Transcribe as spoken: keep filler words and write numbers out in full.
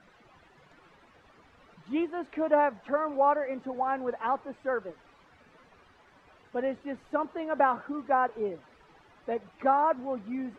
Jesus could have turned water into wine without the servant. But it's just something about who God is. That God will use